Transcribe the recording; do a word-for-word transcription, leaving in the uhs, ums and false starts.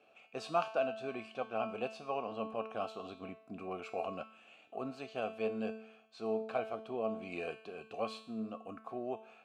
Es macht einen natürlich, ich glaube, da haben wir letzte Woche in unserem Podcast, unsere Geliebten, drüber gesprochen, unsicher, wenn so Kalfaktoren wie Drosten und Co.